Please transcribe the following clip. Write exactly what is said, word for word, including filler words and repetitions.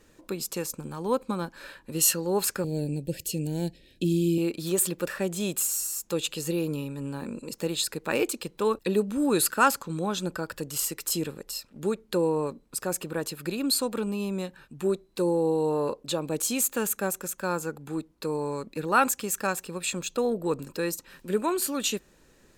Естественно, на Лотмана, Веселовского, на Бахтина. И если подходить с точки зрения именно исторической поэтики, то любую сказку можно как-то диссектировать. Будь то сказки братьев Гримм, собранные ими, будь то Джамбатиста, сказка сказок, будь то ирландские сказки, в общем, что угодно. То есть в любом случае